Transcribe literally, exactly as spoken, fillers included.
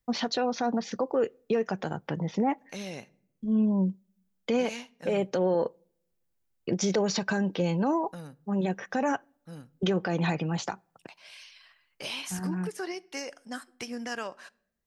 社長さんがすごく良い方だったんですね。ええ。うん。で、え、うえっん、と、自動車関係のうん、翻訳からうん。業界に入りました。えー、すごくあそれって、なんて言うんだろう。